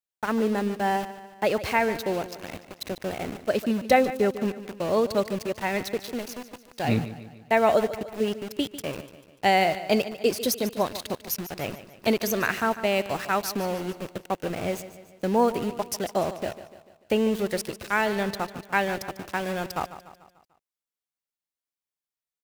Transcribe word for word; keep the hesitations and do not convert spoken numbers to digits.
family member, like your parents will want to know if you're struggling. But if you don't feel comfortable talking to your parents, which you know some people don't, mm. there are other people you can speak to. Uh, and it, it's just important to talk to somebody. And it doesn't matter how big or how small you think the problem is, the more that you bottle it up, it, things will just keep piling on top and piling on top and piling on top.